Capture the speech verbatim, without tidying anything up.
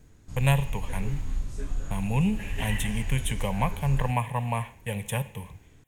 Benar Tuhan, namun anjing itu juga makan remah-remah yang jatuh